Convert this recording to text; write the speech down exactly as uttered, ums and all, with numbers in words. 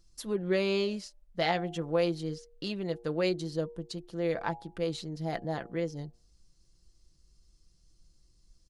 This would raise the average of wages, even if the wages of particular occupations had not risen.